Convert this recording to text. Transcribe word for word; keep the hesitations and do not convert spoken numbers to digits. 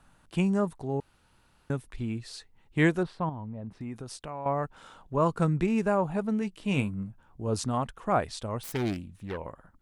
King of glory, of peace, hear the song and see the star. Welcome be thou, heavenly King, was not Christ our Saviour?